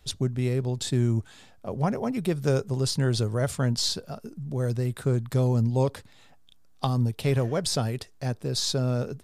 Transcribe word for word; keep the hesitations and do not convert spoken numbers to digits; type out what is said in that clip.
would be able to, uh, why, don't, why don't you give the, the listeners a reference uh, where they could go and look on the Cato website at this uh,